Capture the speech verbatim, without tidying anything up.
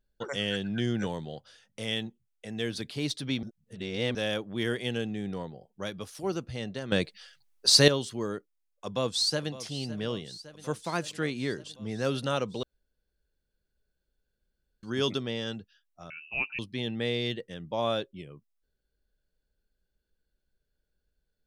and new normal. And and there's a case to be made that we're in a new normal, right? Before the pandemic, sales were above seventeen million for five straight years. I mean, that was not a blip. Real demand uh, was being made and bought, you know,